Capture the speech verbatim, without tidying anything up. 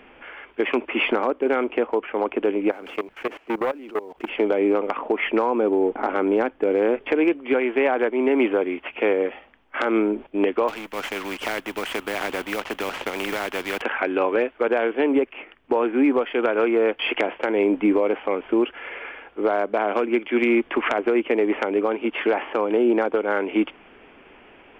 بهشون پیشنهاد دادم که خب شما که دارید یه همچین فستیوالی رو پیش میبرید انقدر خوشنامه و اهمیت داره، چرا یک جایزه ادبی نمیذارید که هم نگاهی باشه، روی کردی باشه به ادبیات داستانی و ادبیات خلاقه و در ضمن یک بازویی باشه برای شکستن این دیوار سانسور و به هر حال یک جوری تو فضایی که نویسندگان هیچ رسانه‌ای ندارن، هیچ